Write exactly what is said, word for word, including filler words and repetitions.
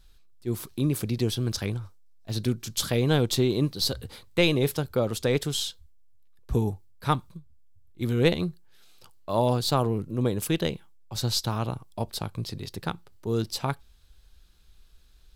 det er jo egentlig fordi, det er jo sådan, man træner. Altså, du, du træner jo til, så dagen efter gør du status på kampen, evaluering, og så har du normalt en fridag, og så starter optakten til næste kamp. Både tak